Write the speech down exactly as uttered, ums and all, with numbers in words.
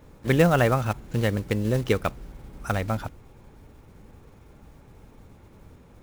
เป็นเรื่องอะไรบ้างครับส่วนใหญ่มันเป็นเรื่องเกี่ยวกับอะไรบ้างครับ